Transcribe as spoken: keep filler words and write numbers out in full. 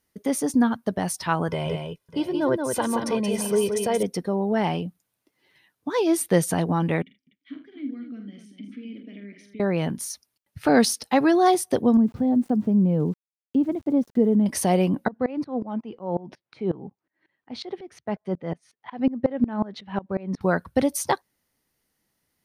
that this is not the best holiday, even though it's simultaneously excited to go away. Why is this, I wondered? How can I work on this and create a better experience? First, I realized that when we plan something new, even if it is good and exciting, our brains will want the old, too. I should have expected this, having a bit of knowledge of how brains work, but it stuck